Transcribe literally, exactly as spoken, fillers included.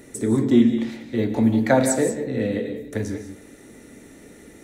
Es útil eh, comunicarse, eh, pues,